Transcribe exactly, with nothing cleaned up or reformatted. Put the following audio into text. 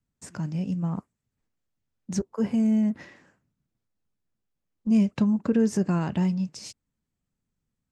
ですかね、今。続編、ね、トム・クルーズが来日し、